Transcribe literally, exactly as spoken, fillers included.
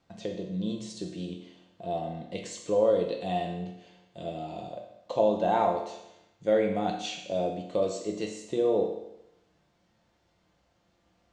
that needs to be um, explored and uh, called out very much uh, because it is still